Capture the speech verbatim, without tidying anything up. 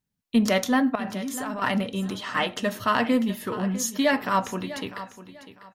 In Lettland war dies aber eine ähnlich heikle Frage wie für uns die Agrarpolitik.